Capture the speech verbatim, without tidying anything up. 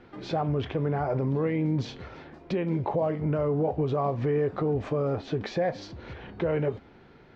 Sam was coming out of the Marines, didn't quite know what was our vehicle for success going up.